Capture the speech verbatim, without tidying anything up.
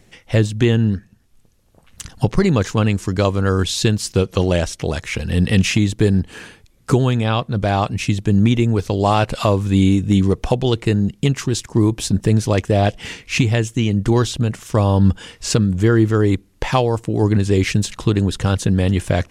has been, well, pretty much running for governor since the, the last election. And, and she's been going out and about, and she's been meeting with a lot of the, the Republican interest groups and things like that. She has the endorsement from some very, very powerful organizations, including Wisconsin Manufacturers